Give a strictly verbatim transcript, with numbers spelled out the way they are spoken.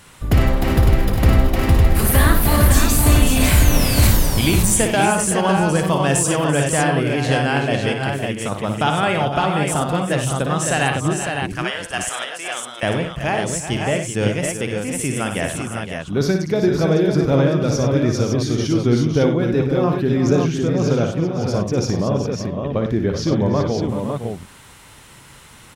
Il est dix-sept heures, c'est le moment de vos informations locales et régionales avec Félix-Antoine Parent. Et on parle, Félix-Antoine, d'ajustement salarial. Les travailleurs de la santé en Outaouais presse Québec de respecter ses engagements. Le syndicat des travailleuses et travailleurs de la santé et des services sociaux de l'Outaouais déplore que les ajustements salariaux consentis à ses membres n'ont pas été versés au moment convenu.